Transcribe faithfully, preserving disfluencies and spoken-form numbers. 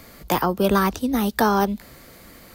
แต่เอาเวลาที่ไหนก่อน